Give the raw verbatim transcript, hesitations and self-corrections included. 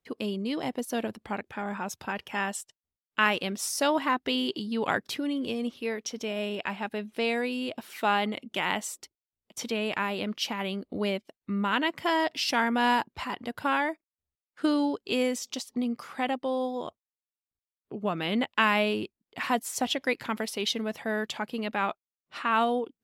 to a new episode of the Product Powerhouse podcast. I am so happy you are tuning in here today. I have a very fun guest. Today I am chatting with Monika Sharma Patnakar, who is just an incredible woman. I had such a great conversation with her talking about how